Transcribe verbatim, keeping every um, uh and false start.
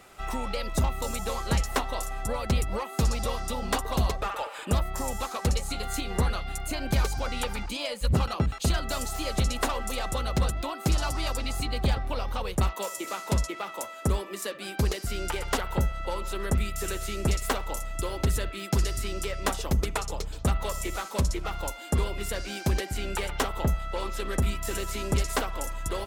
Crew them tough and we don't like fuck up. Road it rough and we don't do muck up. Back up. Enough crew back up when they see the team run up. Ten gal squaddy every day is a ton up. Shell down stage in the town we are bun up. But don't feel away when you see the gal pull up. How we back up, it back up, it back up. Don't miss a beat when the team get jack up. Bounce and repeat till the team get stuck up. Don't miss a beat when the team get mash up. Be back up, back up, it back up, it back up. Don't miss a beat when the team get jack up. Bounce and repeat till the team get stuck up. Don't